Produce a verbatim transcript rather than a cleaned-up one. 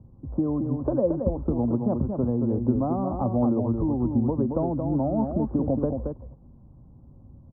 Météo du soleil pour ce vendredi, un peu de soleil demain, avant le retour du mauvais temps dimanche. Météo complète.